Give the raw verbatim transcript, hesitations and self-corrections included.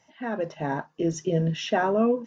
Habitat is in shallow